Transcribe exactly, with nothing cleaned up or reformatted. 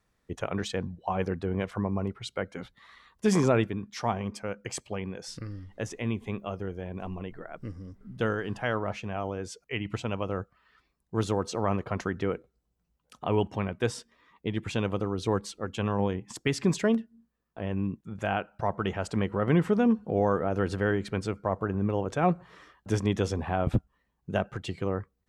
to understand why they're doing it from a money perspective. Disney's not even trying to explain this mm. as anything other than a money grab. Mm-hmm. Their entire rationale is eighty percent of other resorts around the country do it. I will point out this, eighty percent of other resorts are generally space constrained, and that property has to make revenue for them, or either it's a very expensive property in the middle of a town. Disney doesn't have that particular